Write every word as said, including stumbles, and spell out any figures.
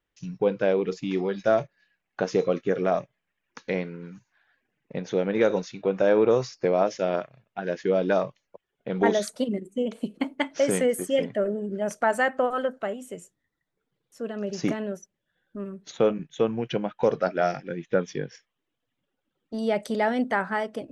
cincuenta euros ida y vuelta casi a cualquier lado. En, en Sudamérica con cincuenta euros te vas a, a la ciudad al lado, en A la bus. esquina, sí. Eso Sí, es sí, sí. cierto, y nos pasa a todos los países Sí, suramericanos. Mm. son, son mucho más cortas la- las distancias. Y aquí la ventaja de que